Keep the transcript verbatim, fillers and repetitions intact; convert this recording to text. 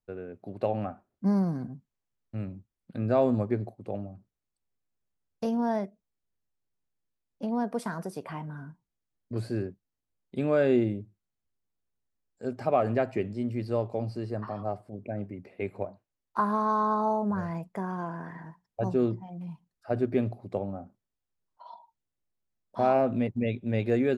的股东啊。嗯嗯，你知道为什么变股东吗？因为因为不想要自己开吗？不是，因为呃，他把人家卷进去之后，公司先帮他负担一笔赔款，Oh 哦，my god. 他就 OK. 他就变股东了。哦，他每每每个月